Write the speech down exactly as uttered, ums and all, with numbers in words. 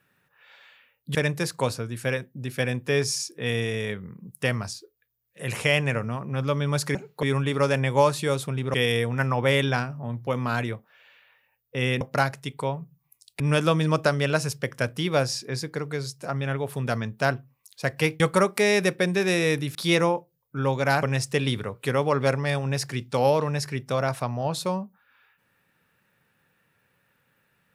Diferentes cosas, difer- diferentes eh, temas. El género, ¿no? No es lo mismo escribir un libro de negocios, un libro que una novela o un poemario eh, práctico. No es lo mismo también las expectativas. Eso creo que es también algo fundamental. O sea, que yo creo que depende de, de quiero lograr con este libro. Quiero volverme un escritor, una escritora famoso.